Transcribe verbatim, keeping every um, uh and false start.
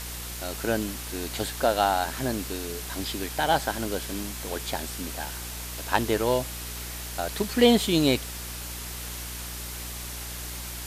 어, 그런 그 교습가가 하는 그 방식을 따라서 하는 것은 또 옳지 않습니다. 반대로 어, 투 플레인 스윙의